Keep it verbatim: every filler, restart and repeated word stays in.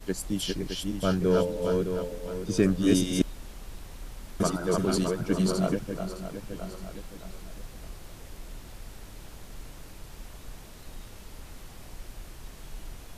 Prestige, prestige quando, quando ti senti così giudizio.